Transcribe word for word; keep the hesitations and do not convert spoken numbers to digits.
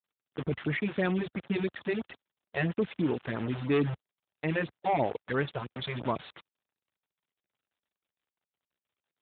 The patrician families became extinct, as the feudal families did, and as all aristocracies must.